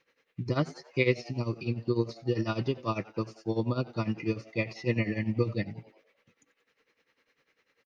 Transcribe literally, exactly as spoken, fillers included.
Thus Hesse now includes the larger part of the former county of Katzenelnbogen.